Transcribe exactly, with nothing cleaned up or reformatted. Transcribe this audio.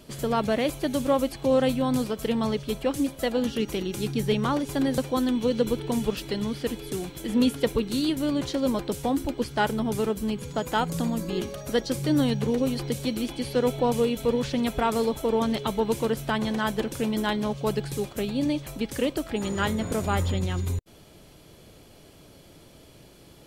З села Берестя Дубровицького району затримали п'ятьох місцевих жителів, які займалися незаконним видобутком бурштину-сирцю. З місця події вилучили мотопомпу кустарного виробництва та автомобіль. За частиною другою статті двісті сорок «Порушення правил охорони або використання надр Кримінального кодексу України» відкрито кримінальне провадження.